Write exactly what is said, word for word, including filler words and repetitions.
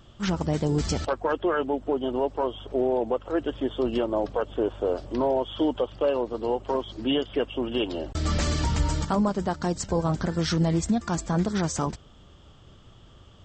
жағдайда өтеді. Прокуратура был поднят вопрос об открытости судебного процесса, но суд оставил этот вопрос без обсуждения. Алматыда қайтыс болған қырғыз журналистіне қастандық жасалды.